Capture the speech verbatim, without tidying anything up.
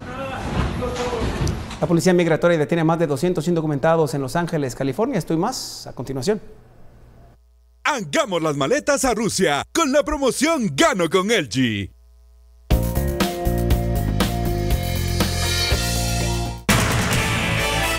La policía migratoria detiene a más de doscientos indocumentados en Los Ángeles, California. Esto y más a continuación. Hagamos las maletas a Rusia con la promoción Gano con L G.